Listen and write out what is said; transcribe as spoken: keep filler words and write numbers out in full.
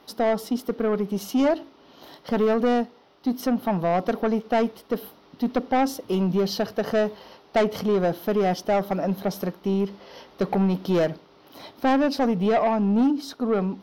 stasies te prioritiseer, gereelde toetsing van waterkwaliteit te, toe te pas en deursigtige tydgelewe vir die herstel van infrastruktuur te kommunikeer. Verder sal die D A nie skroom